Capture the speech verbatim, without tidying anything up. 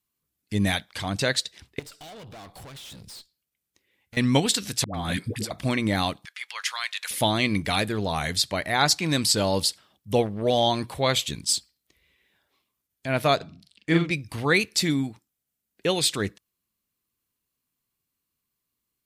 in that context, it's all about questions. And most of the time, it's about pointing out that people are trying to define and guide their lives by asking themselves the wrong questions. And I thought it would be great to illustrate